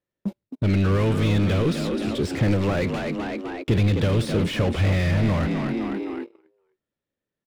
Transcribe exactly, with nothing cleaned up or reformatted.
the Monrovian dose, which is kind of like getting a dose of Chopin or